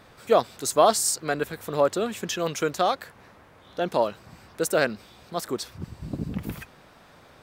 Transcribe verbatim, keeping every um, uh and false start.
Ja, das war's im Endeffekt von heute. Ich wünsche dir noch einen schönen Tag. Dein Paul. Bis dahin. Mach's gut.